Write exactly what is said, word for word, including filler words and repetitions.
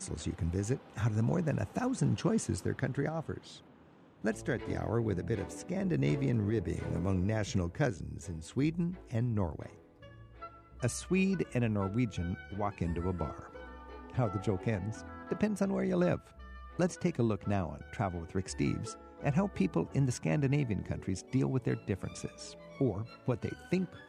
you can visit out of the more than a thousand choices their country offers. Let's start the hour with a bit of Scandinavian ribbing among national cousins in Sweden and Norway. A Swede and a Norwegian walk into a bar. How the joke ends depends on where you live. Let's take a look now on Travel with Rick Steves at how people in the Scandinavian countries deal with their differences, or what they think